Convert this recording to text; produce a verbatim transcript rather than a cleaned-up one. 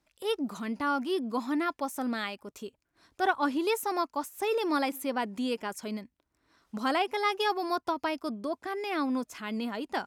एक घन्टाअघि गहना पसलमा आएको थिएँ तर अहिलेसम्म कसैले मलाई सेवा दिएका छैनन्। भलाइका लागि अब म तपाईँको दोकान नै आउनु छाड्ने है त।